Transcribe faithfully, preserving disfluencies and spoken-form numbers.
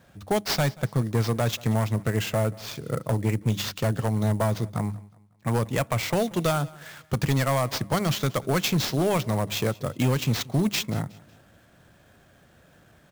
Код сайт такой, где задачки можно порешать, алгоритмически огромная база там. Вот, я пошел туда потренироваться и понял, что это очень сложно вообще-то и очень скучно.